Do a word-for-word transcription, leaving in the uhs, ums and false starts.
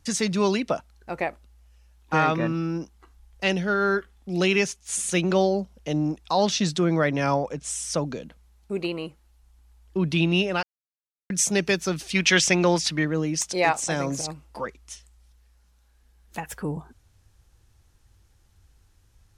to say Dua Lipa. Okay. Very um, good. And her latest single and all she's doing right now, it's so good. Houdini. Houdini. And I heard snippets of future singles to be released. Yeah, it sounds I think so. Great. That's cool.